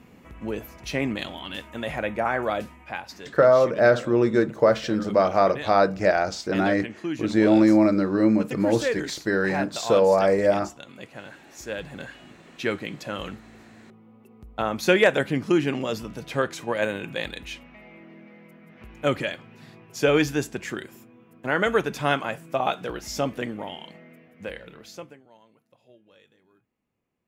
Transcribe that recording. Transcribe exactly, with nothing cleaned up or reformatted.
with chainmail on it, and they had a guy ride past it. The crowd asked really good questions about how to podcast, and, and I was the was, only one in the room with the, the most experience, so I... Uh, them. They kind of said in a joking tone. Um, so yeah, their conclusion was that the Turks were at an advantage. Okay, so is this the truth? And I remember at the time I thought there was something wrong there. There was something wrong with the whole way they were